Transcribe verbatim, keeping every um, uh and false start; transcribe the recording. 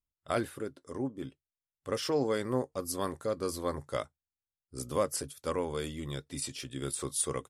Альфред Рубель прошел войну от звонка до звонка с двадцать второго июня тысяча девятьсот сорок